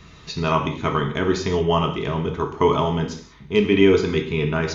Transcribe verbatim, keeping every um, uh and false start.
And then I'll be covering every single one of the Elementor Pro elements in videos and making a nice